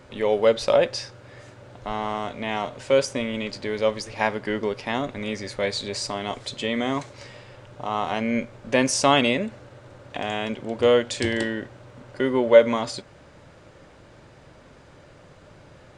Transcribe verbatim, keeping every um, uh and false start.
your website. Uh, now, the first thing you need to do is obviously have a Google account, and the easiest way is to just sign up to Gmail, uh, and then sign in, and we'll go to Google Webmaster.